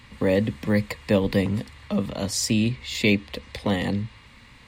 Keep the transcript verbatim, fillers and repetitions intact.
Red brick building of a C-shaped plan.